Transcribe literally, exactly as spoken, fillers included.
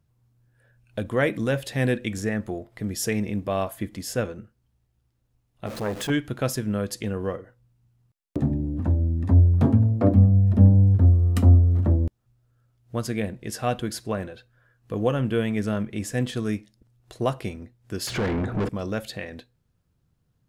A great left-handed example can be seen in bar fifty-seven. I play two percussive notes in a row. Once again, it's hard to explain it, but what I'm doing is I'm essentially plucking the string with my left hand.